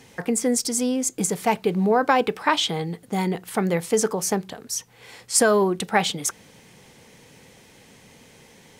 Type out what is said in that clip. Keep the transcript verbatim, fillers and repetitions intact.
Parkinson's disease is affected more by depression than from their physical symptoms. So depression is